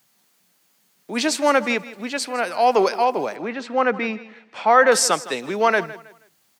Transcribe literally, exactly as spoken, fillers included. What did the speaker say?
We just want to be, we just want to, all the way, all the way. We just want to be part of something. We want to